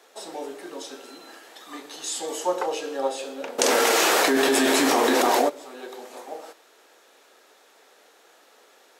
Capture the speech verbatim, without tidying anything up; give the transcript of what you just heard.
forcément vécu dans cette vie, mais qui sont soit transgénérationnels, qui ont été vécus par des parents,